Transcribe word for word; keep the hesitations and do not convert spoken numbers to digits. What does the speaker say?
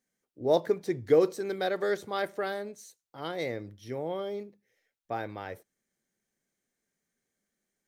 Welcome to Goats in the Metaverse, my friends. I am joined by my